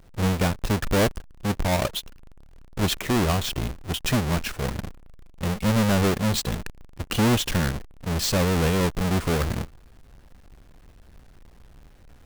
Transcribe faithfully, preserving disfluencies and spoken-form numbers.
When he got to twelve, he paused. His curiosity was too much for him, and in another instant the key was turned and the cellar lay open before him.